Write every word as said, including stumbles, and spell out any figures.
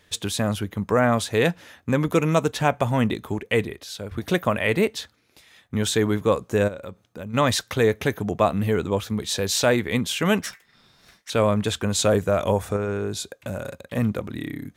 List of sounds we can browse here. And then we've got another tab behind it called Edit. So if we click on Edit, and you'll see we've got the, a, a nice clear clickable button here at the bottom which says Save Instrument. So I'm just going to save that off as uh, N W